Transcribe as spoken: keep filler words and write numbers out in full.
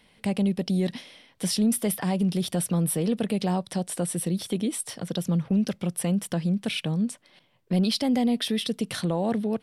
gegenüber dir. Das Schlimmste ist eigentlich, dass man selber geglaubt hat, dass es richtig ist, also dass man hundert Prozent dahinter stand. Wann ist denn diesen Geschwistern klar geworden,